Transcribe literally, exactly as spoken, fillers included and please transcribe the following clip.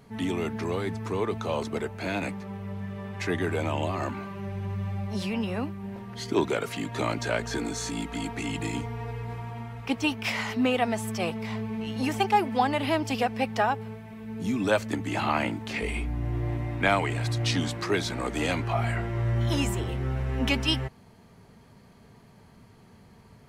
Dealer droid's protocols, but it panicked. Triggered an alarm. You knew? Still got a few contacts in the C B P D. Gadiq made a mistake. You think I wanted him to get picked up? You left him behind, Kay. Now he has to choose prison or the Empire. Easy. Gadiq